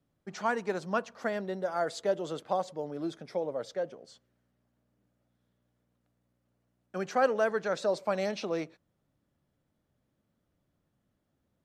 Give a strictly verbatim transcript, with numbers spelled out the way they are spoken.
We try to get as much crammed into our schedules as possible, and we lose control of our schedules. And we try to leverage ourselves financially